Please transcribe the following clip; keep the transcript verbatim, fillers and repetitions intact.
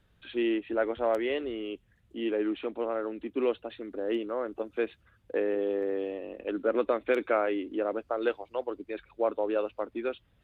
si, si la cosa va bien y, y la ilusión por ganar un título está siempre ahí, ¿no? Entonces, eh, el verlo tan cerca y, y a la vez tan lejos, ¿no? Porque tienes que jugar todavía dos partidos,